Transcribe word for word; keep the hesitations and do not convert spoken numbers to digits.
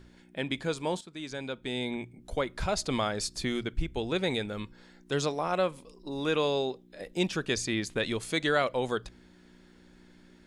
And because most of these end up being quite customized to the people living in them, there's a lot of little intricacies that you'll figure out over time.